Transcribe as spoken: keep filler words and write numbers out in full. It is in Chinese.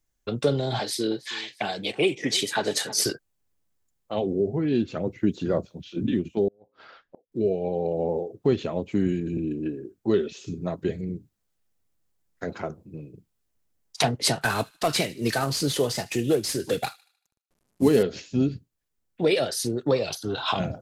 伦敦呢，还是呃也可以去其他的城市？啊、呃，我会想要去其他城市，例如说，我会想要去威尔士那边看看。嗯，想想啊，抱歉，你刚刚是说想去瑞士对吧？威尔斯，威尔斯，威尔斯，好。嗯